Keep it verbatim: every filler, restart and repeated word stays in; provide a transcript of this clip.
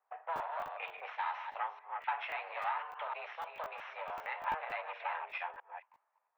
Dopo il disastro, facendo atto di sottomissione al re di Francia.